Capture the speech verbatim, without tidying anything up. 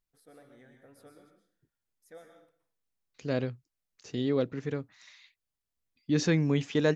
personas y ellos están solos, se van. Claro. Sí, igual prefiero. Yo soy muy fiel al